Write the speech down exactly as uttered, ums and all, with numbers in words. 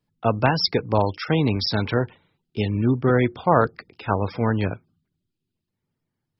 a basketball training center in Newbury Park, California.